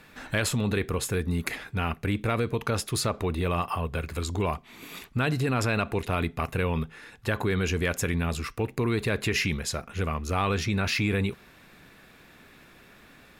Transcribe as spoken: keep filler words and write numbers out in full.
A ja som Ondrej Prostredník. Na príprave podcastu sa podieľa Albert Vrzgula. Nájdete nás aj na portáli Patreon. Ďakujeme, že viacerí nás už podporujete a tešíme sa, že vám záleží na šírení